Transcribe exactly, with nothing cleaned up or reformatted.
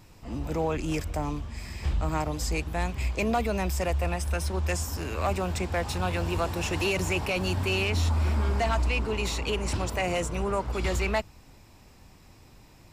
ról írtam a háromszékben. Én nagyon nem szeretem ezt a szót, ez agyoncsépelt, nagyon divatos, hogy érzékenyítés, de hát végül is én is most ehhez nyúlok, hogy azért meg